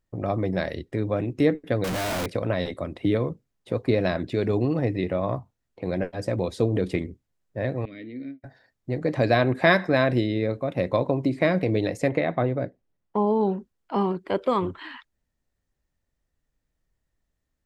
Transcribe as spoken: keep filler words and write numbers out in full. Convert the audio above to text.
Lúc đó mình lại tư vấn tiếp cho người ta ở chỗ này còn thiếu, chỗ kia làm chưa đúng hay gì đó, thì người ta sẽ bổ sung điều chỉnh. Đấy, còn ngoài những những cái thời gian khác ra thì có thể có công ty khác thì mình lại xen kẽ vào như vậy. Ồ, ờ, tớ tưởng Ừ.